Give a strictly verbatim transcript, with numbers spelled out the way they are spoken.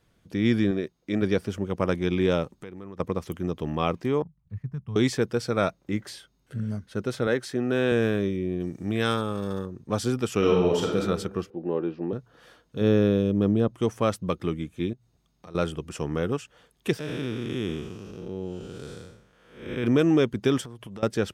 Ότι ήδη είναι διαθέσιμο για παραγγελία. Περιμένουμε τα πρώτα αυτοκίνητα το Μάρτιο. Έχετε το ι σι τέσσερα εξ. Ναι. σι τέσσερα εξ είναι μια... βασίζεται στο σι τέσσερα Cross που γνωρίζουμε, ε, με μια πιο fastback λογική. Αλλάζει το πίσω μέρος και θα... περιμένουμε επιτέλους αυτό το Dacia